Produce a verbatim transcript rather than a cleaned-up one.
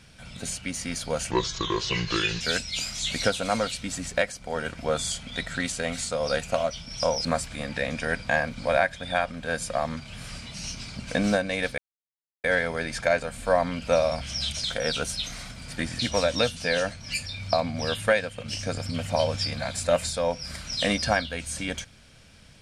the species was listed as endangered because the number of species exported was decreasing, so they thought, oh, it must be endangered. And what actually happened is um, in the native area where these guys are from, the okay, the species people that lived there um, were afraid of them because of mythology and that stuff. So anytime they'd see a